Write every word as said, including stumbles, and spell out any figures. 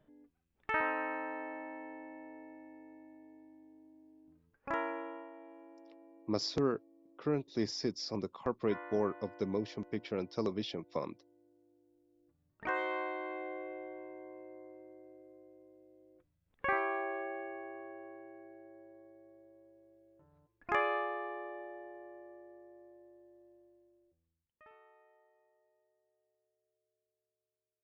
Mazur currently sits on the corporate board of the Motion Picture and Television Fund.